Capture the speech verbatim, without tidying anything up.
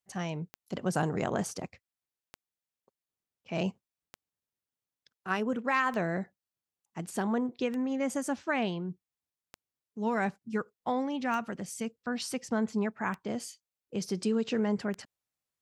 time that it was unrealistic. Okay. I would rather, had someone given me this as a frame, Laura, your only job for the six, first six months in your practice is to do what your mentor tells